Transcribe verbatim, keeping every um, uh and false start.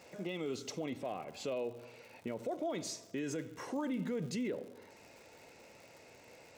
game it was twenty-five. So, you know, four points is a pretty good deal.